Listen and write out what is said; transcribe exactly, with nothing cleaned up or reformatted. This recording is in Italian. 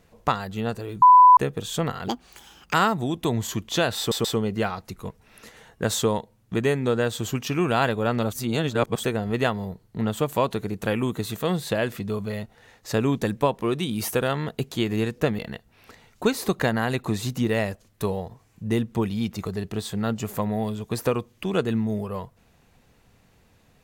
pagina tra virgolette personale ha avuto un successo mediatico. Adesso, vedendo adesso sul cellulare, guardando la sigla di Instagram, vediamo una sua foto che ritrae lui che si fa un selfie dove saluta il popolo di Instagram e chiede direttamente: questo canale così diretto del politico, del personaggio famoso, questa rottura del muro,